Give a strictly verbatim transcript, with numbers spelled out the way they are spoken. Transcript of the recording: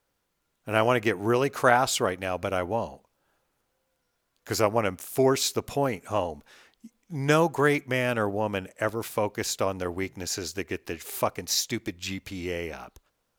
And I want to get really crass right now, but I won't. Because I want to force the point home. No great man or woman ever focused on their weaknesses to get their fucking stupid G P A up.